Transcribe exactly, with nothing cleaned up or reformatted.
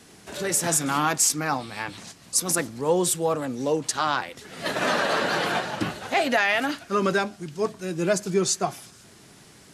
The place has an odd smell, man. It smells like rose water and low tide. Hey, Diana. Hello, madame. We bought the, the rest of your stuff.